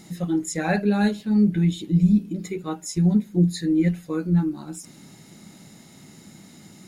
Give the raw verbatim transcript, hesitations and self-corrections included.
Die Differentialgleichung durch Lie-Integration funktioniert folgendermaßen.